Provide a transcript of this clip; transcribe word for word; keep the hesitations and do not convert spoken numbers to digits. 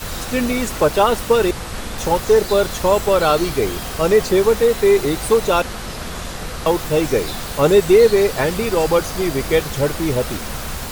West Indies પચાસ પર છોતેર પર છ પર આવી ગઈ અને છેવટે તે એકસો ચાર આઉટ થઈ ગઈ અને દેવે એન્ડી રોબર્ટ્સની વિકેટ ઝડપી હતી.